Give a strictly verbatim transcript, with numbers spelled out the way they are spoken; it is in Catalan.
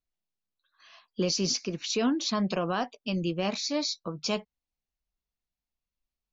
Les inscripcions s'han trobat en diverses objectes arqueològics.